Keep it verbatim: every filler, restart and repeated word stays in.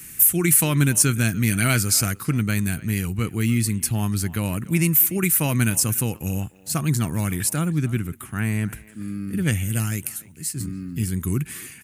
forty-five minutes of that meal. Now, as I say, it couldn't have been that meal, but we're using time as a guide. Within forty-five minutes, I thought, oh, something's not right here. It started with a bit of a cramp, mm. bit of a headache. This isn't, mm. isn't good.